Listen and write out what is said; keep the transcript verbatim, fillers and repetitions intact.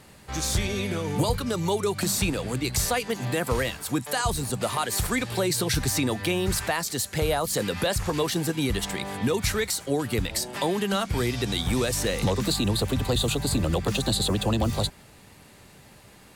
Casino. Welcome to Moto Casino, where the excitement never ends, with thousands of the hottest free-to-play social casino games, fastest payouts, and the best promotions in the industry. No tricks or gimmicks. Owned and operated in the U S A. Moto Casino is a free-to-play social casino. No purchase necessary. twenty-one plus.